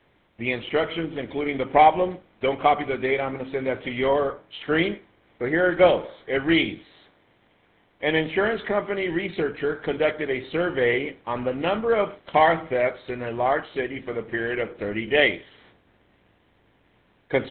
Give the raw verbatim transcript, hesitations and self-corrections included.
the instructions, including the problem. Don't copy the data. I'm going to send that to your screen. But here it goes. It reads, an insurance company researcher conducted a survey on the number of car thefts in a large city for the period of thirty days.